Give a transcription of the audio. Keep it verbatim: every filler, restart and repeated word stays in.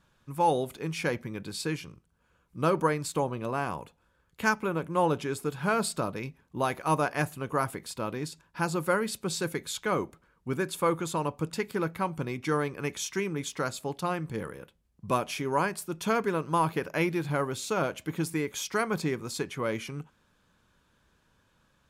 involved in shaping a decision. No brainstorming allowed. Kaplan acknowledges that her study, like other ethnographic studies, has a very specific scope, with its focus on a particular company during an extremely stressful time period. But she writes the turbulent market aided her research because the extremity of the situation